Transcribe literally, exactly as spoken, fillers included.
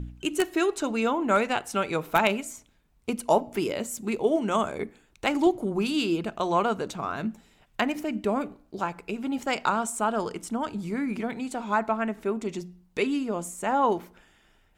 It's a filter. We all know that's not your face. It's obvious. We all know. They look weird a lot of the time. And if they don't, like, even if they are subtle, it's not you. You don't need to hide behind a filter. Just be yourself.